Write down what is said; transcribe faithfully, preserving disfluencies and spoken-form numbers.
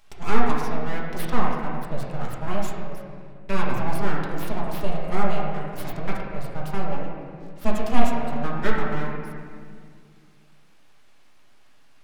The Elders were not bestowed on the British collaborations, and as a result, instead of receiving early amounts of domestic musical training, his education was along other lines.